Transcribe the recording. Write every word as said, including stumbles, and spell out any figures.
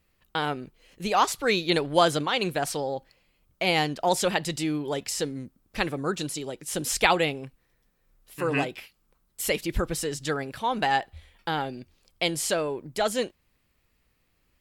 Um, the Osprey, you know, was a mining vessel and also had to do, like, some kind of emergency, like, some scouting for, mm-hmm. like, safety purposes during combat. Um, and so doesn't